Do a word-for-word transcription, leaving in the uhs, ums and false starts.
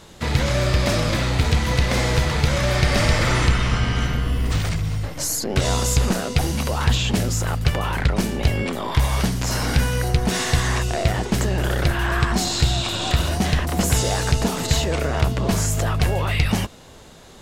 Снес врагу башню за пару минут. Это раш. Все, кто вчера был с тобою.